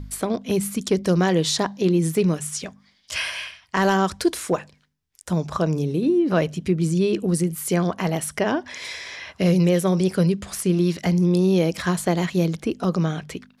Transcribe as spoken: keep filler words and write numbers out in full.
sons ainsi que Thomas le chat et les émotions. Alors, toutefois, ton premier livre a été publié aux éditions Alaska, une maison bien connue pour ses livres animés grâce à la réalité augmentée.